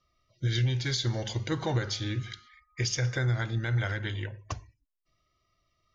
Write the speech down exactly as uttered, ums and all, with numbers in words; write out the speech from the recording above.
Les unités se montrent peu combatives et certaines rallient même la rébellion.